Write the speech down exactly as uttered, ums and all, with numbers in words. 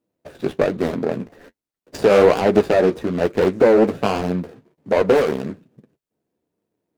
just by gambling. So I decided to make a goal to find Barbarian.